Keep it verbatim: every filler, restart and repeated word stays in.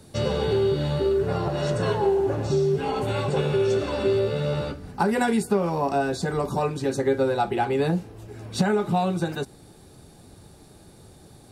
¿Alguien ha visto uh, Sherlock Holmes y el secreto de la pirámide? Sherlock Holmes and the